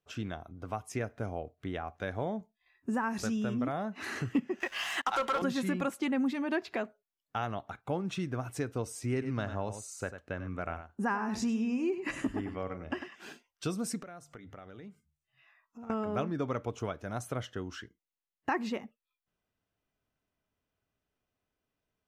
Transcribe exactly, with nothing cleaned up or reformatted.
Čína dvacátého pátého září septembra. A to proto, končí... že se prostě nemůžeme dočkat. Áno, a končí dvacátého siedmeho septembra. Září. Výborné. Čo sme si pre vás pripravili? Tak, uh... veľmi dobre počúvajte, nastražte uši. Takže